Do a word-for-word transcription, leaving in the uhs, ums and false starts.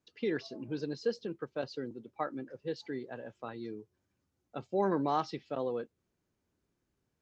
Peterson, who's an assistant professor in the Department of History at F I U, a former Massey Fellow at